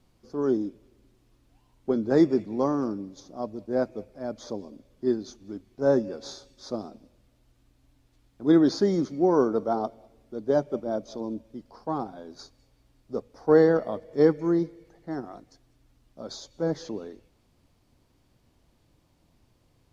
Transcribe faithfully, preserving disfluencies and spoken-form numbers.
three, when David learns of the death of Absalom, his rebellious son, and when he receives word about the death of Absalom, he cries the prayer of every parent, especially